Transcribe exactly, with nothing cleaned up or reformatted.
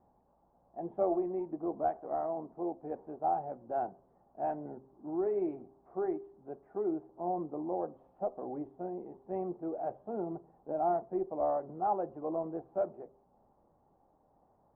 And so we need to go back to our own pulpits, as I have done, and re-preach the truth on the Lord's Supper. We seem to assume that our people are knowledgeable on this subject.